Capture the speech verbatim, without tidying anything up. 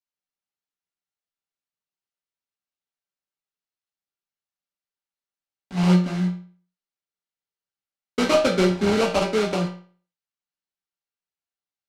Fíjate que sí, la parte de